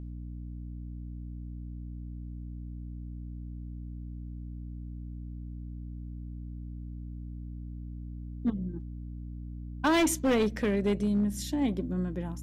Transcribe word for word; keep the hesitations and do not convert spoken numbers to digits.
Hı hı. Icebreaker dediğimiz şey gibi mi biraz?